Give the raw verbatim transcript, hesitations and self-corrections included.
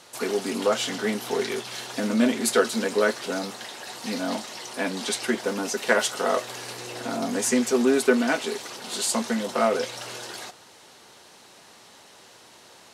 they will be lush and green for you. And the minute you start to neglect them, you know, and just treat them as a cash crop, um, they seem to lose their magic. There's just something about it.